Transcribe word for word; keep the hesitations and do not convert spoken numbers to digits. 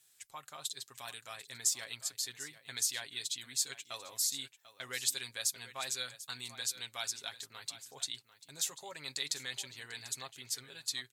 Podcast is provided by M S C I Incorporated subsidiary, M S C I E S G Research, L L C, a registered investment advisor, and the Investment Advisors Act of nineteen forty, and this recording and data mentioned herein has not been submitted to